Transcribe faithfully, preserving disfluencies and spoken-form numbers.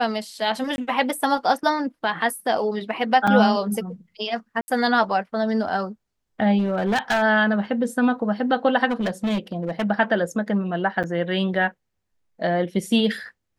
فمش عشان مش بحب السمك اصلا، فحاسه ومش بحب اكله اه، او امسكه في الحقيقة، فحاسه ان انا هبقى قرفانه منه قوي. ايوه، لا انا بحب السمك وبحب كل حاجه في الاسماك، يعني بحب حتى الاسماك المملحه زي الرنجه، آه، الفسيخ.